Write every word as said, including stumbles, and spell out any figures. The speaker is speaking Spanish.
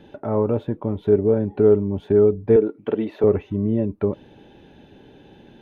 Ahora se conserva dentro del Museo del Risorgimento.